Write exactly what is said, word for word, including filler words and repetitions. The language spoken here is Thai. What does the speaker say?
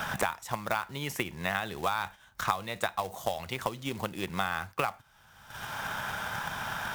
จะชำระหนี้สินนะฮะหรือว่าเขาเนี่ยจะเอาของที่เขายืมคนอื่นมากลับ